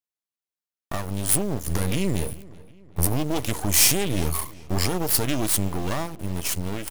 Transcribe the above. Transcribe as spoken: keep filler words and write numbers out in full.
А внизу, в долине, в глубоких ущельях уже воцарилась мгла и ночной